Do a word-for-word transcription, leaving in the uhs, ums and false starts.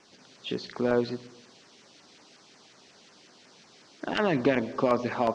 Just close it. I'm not gonna close the whole